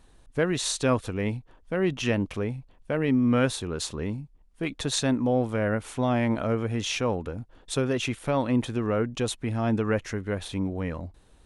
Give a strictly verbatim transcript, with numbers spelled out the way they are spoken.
Very stealthily, very gently, very mercilessly, Victor sent Morlvera flying over his shoulder, so that she fell into the road just behind the retrogressing wheel.